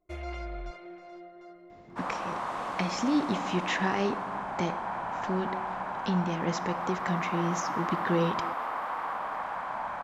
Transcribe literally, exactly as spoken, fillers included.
Okay, actually, if you try that food in their respective countries, would be great.